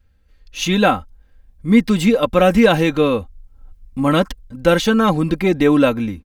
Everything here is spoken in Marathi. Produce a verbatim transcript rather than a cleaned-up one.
शीला, मी तुझी अपराधी आहे ग, म्हणत दर्शना हुंदके देऊ लागली.